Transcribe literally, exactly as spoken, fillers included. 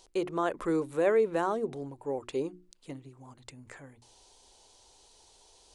It might prove very valuable, McGrorty, Kennedy wanted to encourage.